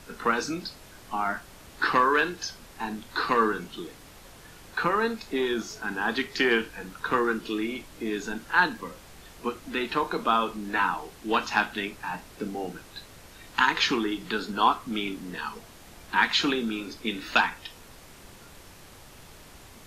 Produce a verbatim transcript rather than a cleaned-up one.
the present, are current and currently. Current is an adjective and currently is an adverb, but they talk about now, what's happening at the moment. Actually does not mean now. Actually means in fact.